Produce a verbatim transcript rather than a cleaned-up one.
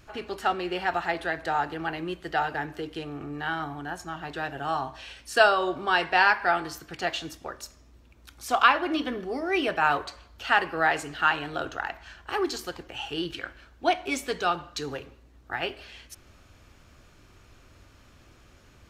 People tell me they have a high drive dog, and when I meet the dog, I'm thinking, no, that's not high drive at all. So my background is the protection sports. So I wouldn't even worry about categorizing high and low drive. I would just look at behavior. What is the dog doing, right?